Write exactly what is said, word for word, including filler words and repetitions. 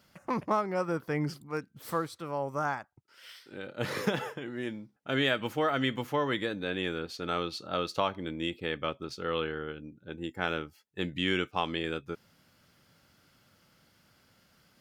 Among other things, but first of all, that. Yeah, I mean, I mean, yeah. Before, I mean, before we get into any of this, and I was, I was talking to Nikkei about this earlier, and, and he kind of imbued upon me that the